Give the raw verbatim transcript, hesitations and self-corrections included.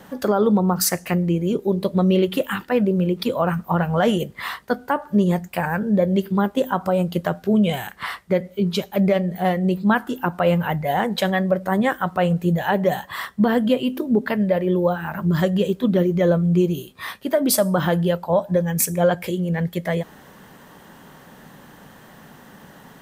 terlalu memaksakan diri untuk memiliki apa yang dimiliki orang-orang lain. Tetap niatkan dan nikmati apa yang kita punya, dan dan uh, nikmati apa yang ada. Jangan bertanya apa yang tidak ada. Bahagia itu bukan dari luar, bahagia itu dari dalam diri. Kita bisa bahagia kok dengan segala keinginan kita yang